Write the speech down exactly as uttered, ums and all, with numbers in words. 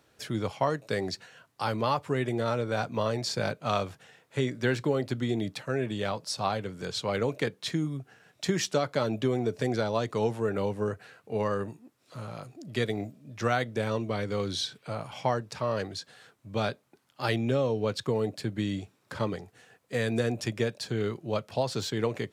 through the hard things, I'm operating out of that mindset of, hey, there's going to be an eternity outside of this. So I don't get too too stuck on doing the things I like over and over, or uh, getting dragged down by those uh, hard times. But I know what's going to be coming. And then to get to what Paul says, so you don't get